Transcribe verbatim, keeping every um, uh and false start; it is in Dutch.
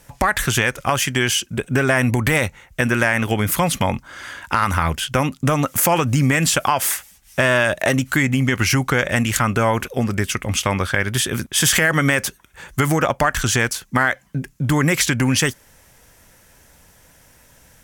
apart gezet als je dus de, de lijn Baudet en de lijn Robin Fransman aanhoudt. Dan, dan vallen die mensen af. Uh, en die kun je niet meer bezoeken en die gaan dood onder dit soort omstandigheden. Dus ze schermen met, we worden apart gezet, maar door niks te doen zet je